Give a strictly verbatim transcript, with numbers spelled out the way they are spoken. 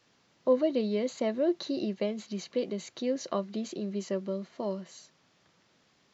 Over the years several key events displayed the skills of this invisible force.